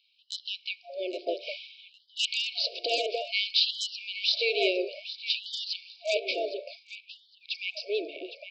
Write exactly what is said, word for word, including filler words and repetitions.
They were wonderful. Scott's photographer, she's in her studio. She eats her bread color, which makes me mad.